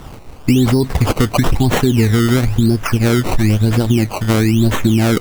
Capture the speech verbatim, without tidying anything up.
Les autres statuts français des réserves naturelles sont les réserves naturelles nationales